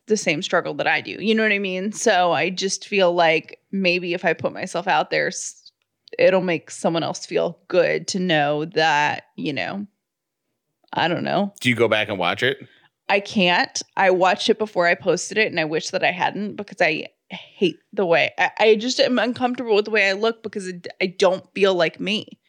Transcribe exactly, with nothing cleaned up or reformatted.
the same struggle that I do. You know what I mean? So I just feel like maybe if I put myself out there, it'll make someone else feel good to know that, you know, I don't know. Do you go back and watch it? I can't. I watched it before I posted it, and I wish that I hadn't, because I hate the way I, I just am uncomfortable with the way I look, because it, I don't feel like me.